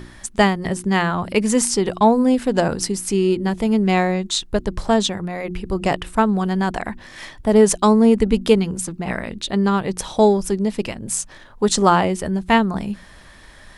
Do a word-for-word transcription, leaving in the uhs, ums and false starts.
then as now, existed only for those who see nothing in marriage but the pleasure married people get from one another, that is, only the beginnings of marriage, and not its whole significance, which lies in the family.